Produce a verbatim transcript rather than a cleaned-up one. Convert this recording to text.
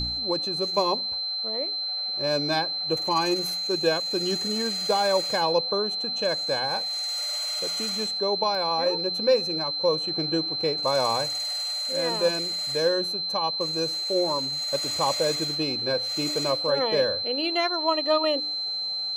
which is a bump. Right. And that defines the depth, and you can use dial calipers to check that. But you just go by eye, yep. and it's amazing how close you can duplicate by eye. Yeah. And then there's the top of this form at the top edge of the bead, and that's deep enough right, right there. And you never want to go in